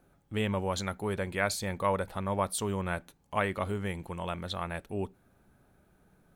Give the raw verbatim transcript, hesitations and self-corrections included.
Viime vuosina kuitenkin Ässien kaudethan ovat sujuneet aika hyvin, kun olemme saaneet uutta.